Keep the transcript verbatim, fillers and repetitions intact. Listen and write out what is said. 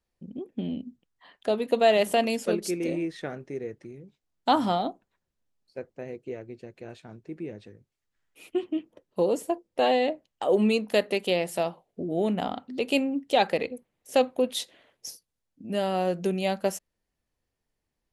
हम्म कभी कभार ऐसा नहीं पल के लिए सोचते। ही शांति रहती है। हाँ हाँ। सकता है कि आगे जाके अशांति भी आ जाए। हो सकता है। उम्मीद करते कि ऐसा हो ना, लेकिन क्या करे, सब कुछ अ, दुनिया का